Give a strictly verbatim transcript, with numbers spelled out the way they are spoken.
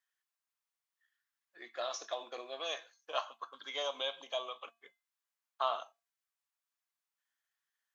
कहाँ से काउंट करूंगा मैं? आपको अफ्रीका का मैप निकालना पड़ेगा। हाँ